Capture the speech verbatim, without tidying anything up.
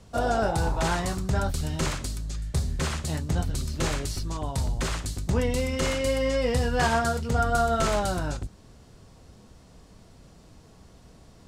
Love, I am nothing, and nothing's very small. Without love.